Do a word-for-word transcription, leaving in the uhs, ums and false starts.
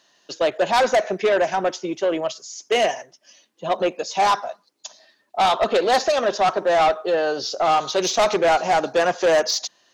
It's like, but how does that compare to how much the utility wants to spend to help make this happen? Um, okay, last thing I'm going to talk about is, um, so I just talked about how the benefits